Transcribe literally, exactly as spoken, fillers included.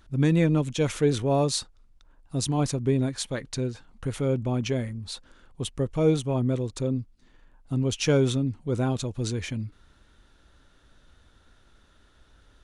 The minion of Jeffreys was, as might have been expected, preferred by James, was proposed by Middleton, and was chosen without opposition.